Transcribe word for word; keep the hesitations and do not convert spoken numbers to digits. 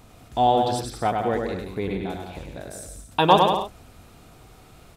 all just prep work and creating that canvas. I'm also